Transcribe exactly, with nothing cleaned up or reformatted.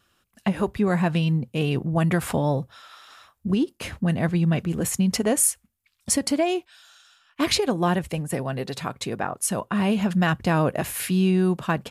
I hope you are having a wonderful week whenever you might be listening to this. So today, I actually had a lot of things I wanted to talk to you about. So I have mapped out a few podcasts